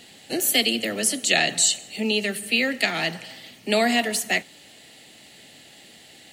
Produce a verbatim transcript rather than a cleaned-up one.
In the city there was a judge who neither feared God nor had respect